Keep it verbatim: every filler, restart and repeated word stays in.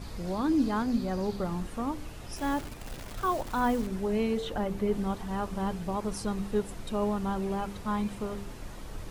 One young yellow-brown frog said, "How I wish I did not have that bothersome fifth toe on my left hind foot."